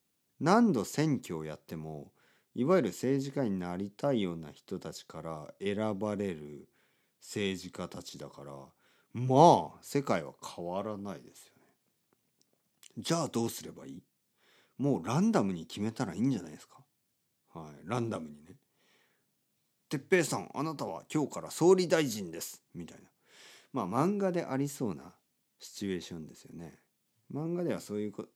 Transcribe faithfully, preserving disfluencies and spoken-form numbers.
何度選挙をやっても、いわゆる政治家になりたいような人たちから選ばれる政治家たちだから、まあ世界は変わらないですよね。じゃあどうすればいい？もうランダムに決めたらいいんじゃないですか。はい、ランダムにね。哲平さん、あなたは今日から総理大臣ですみたいな。まあ漫画でありそうなシチュエーションですよね。漫画ではそういう